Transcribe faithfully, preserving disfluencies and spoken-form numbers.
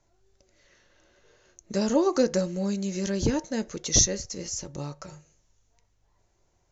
дорога домой невероятное путешествие собака